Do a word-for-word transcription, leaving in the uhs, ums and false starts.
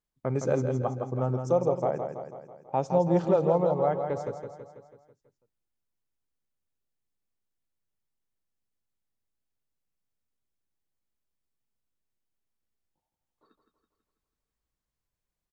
فنسأل مين بقى؟ كنا هنتصرف عادي. حاسس ان هو بيخلق نوع من انواع الكسل.